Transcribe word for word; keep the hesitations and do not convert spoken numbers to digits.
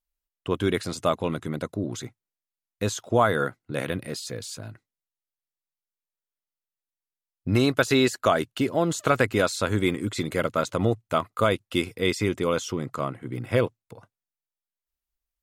tuhatyhdeksänsataakolmekymmentäkuusi, Esquire-lehden esseessään. Niinpä siis kaikki on strategiassa hyvin yksinkertaista, mutta kaikki ei silti ole suinkaan hyvin helppoa.